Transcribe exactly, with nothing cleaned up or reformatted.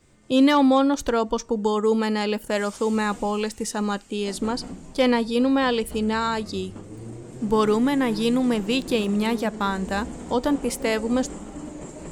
Είναι ο μόνος τρόπος που μπορούμε να ελευθερωθούμε από όλες τις αμαρτίες μας και να γίνουμε αληθινά Άγιοι. Μπορούμε να γίνουμε δίκαιοι μια για πάντα όταν πιστεύουμε